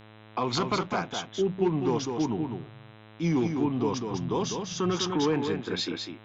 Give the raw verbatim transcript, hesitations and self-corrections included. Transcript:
Els apartats u punt dos punt u i u punt dos punt dos són excloents entre si.